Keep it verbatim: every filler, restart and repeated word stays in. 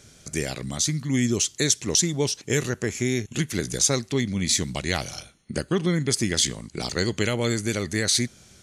de armas, incluidos explosivos, R P G, rifles de asalto y munición variada. De acuerdo a la investigación, la red operaba desde la aldea Sid